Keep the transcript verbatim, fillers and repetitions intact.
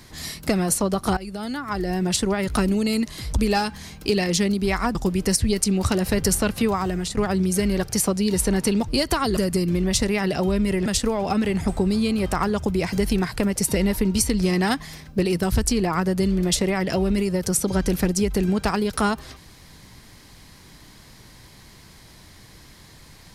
كما صادق أيضا على مشروع قانون بلا إلى جانب عدق بتسوية مخالفات الصرف وعلى مشروع الميزان الاقتصادي للسنة المقبلة يتعلق من مشاريع الأوامر مشروع أمر حكومي يتعلق بأحداث محكمة استئناف بسليانة بالإضافة إلى عدد من مشاريع الأوامر ذات الصبغة الفردية المتعلقة